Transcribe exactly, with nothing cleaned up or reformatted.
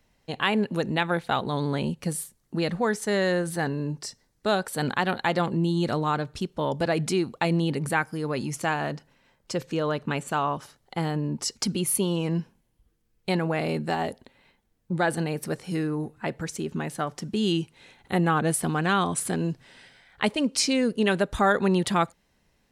I would never felt lonely because we had horses and books, and I don't I don't need a lot of people, but I do I need exactly what you said, to feel like myself and to be seen in a way that resonates with who I perceive myself to be and not as someone else. And I think too, you know, the part when you talk